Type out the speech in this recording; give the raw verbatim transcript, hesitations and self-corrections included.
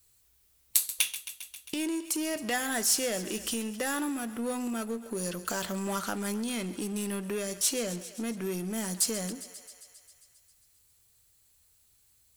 In itye dano acel i kin dano madwong ma gukwero kato mwaka manyen i nino dwe acel me dwe me acel.